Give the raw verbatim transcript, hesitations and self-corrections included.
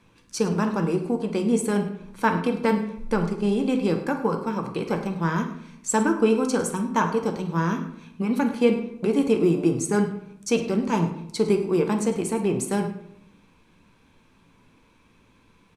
Trưởng Ban Quản lý Khu Kinh tế Nghi Sơn Phạm Kim Tân, Tổng thư ký Liên hiệp các hội khoa học kỹ thuật Thanh Hóa, Giám đốc Quỹ hỗ trợ sáng tạo kỹ thuật Thanh Hóa, Nguyễn Văn Khiên, Bí thư Thị ủy Bỉm Sơn, Trịnh Tuấn Thành, Chủ tịch Ủy ban nhân dân thị xã Bỉm Sơn,